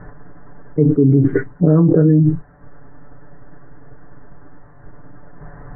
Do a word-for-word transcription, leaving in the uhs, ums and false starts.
Esse bicho amo também.